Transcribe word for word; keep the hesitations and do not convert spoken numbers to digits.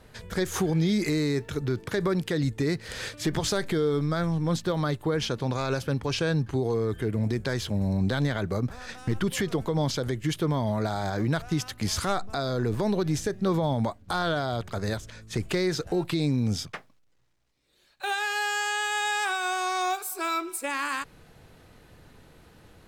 très fournie et de très bonne qualité. C'est pour ça que Monster Mike Welch attendra la semaine prochaine pour que l'on détaille son dernier album. Mais tout de suite, on commence avec justement la, une artiste qui sera euh, le vendredi sept novembre à la Traverse. C'est Case Hawkins. Oh, sometimes